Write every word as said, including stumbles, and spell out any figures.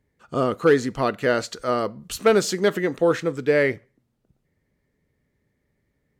Uh, crazy podcast. Uh, spent a significant portion of the day